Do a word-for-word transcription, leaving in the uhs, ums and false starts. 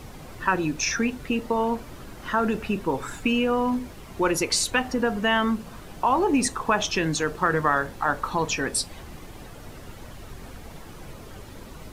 How do you treat people? How do people feel? What is expected of them? All of these questions are part of our, our culture. It's